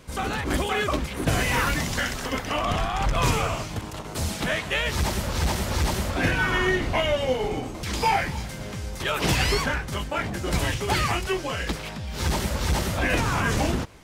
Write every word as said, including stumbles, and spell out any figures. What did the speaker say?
Take this! Oh! Fight! Attack the fight is officially underway! I hope